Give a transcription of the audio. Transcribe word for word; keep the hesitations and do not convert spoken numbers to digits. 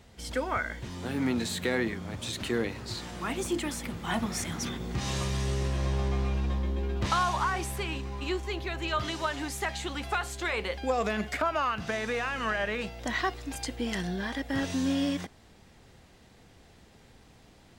Store. I didn't mean to scare you. I'm just curious. Why does he dress like a Bible salesman? Oh, I see. You think you're the only one who's sexually frustrated. Well, then, come on, baby. I'm ready. There happens to be a lot about me that